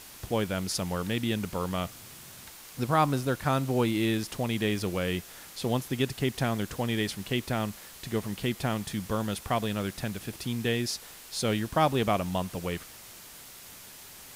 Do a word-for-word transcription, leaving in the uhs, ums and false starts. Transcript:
deploy them somewhere, maybe into Burma. The problem is their convoy is twenty days away. So once they get to Cape Town, they're twenty days from Cape Town. To go from Cape Town to Burma is probably another ten to fifteen days. So you're probably about a month away.